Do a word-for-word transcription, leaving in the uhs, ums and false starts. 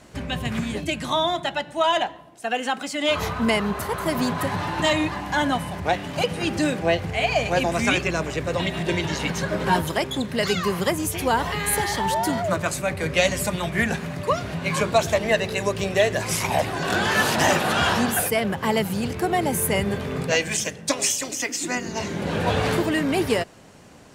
Toute ma famille. T'es grand, t'as pas de poils, ça va les impressionner. Même très très vite. On a eu un enfant. Ouais. Et puis deux. Ouais. Et, ouais, et bon, on puis... va s'arrêter là. Moi, j'ai pas dormi depuis deux mille dix-huit. Un vrai couple avec de vraies histoires, ça change tout. Je m'aperçois que Gaël est somnambule. Quoi? Et que je passe la nuit avec les Walking Dead. Ils s'aiment à la ville comme à la scène. Vous avez vu cette tension sexuelle là? Pour le meilleur.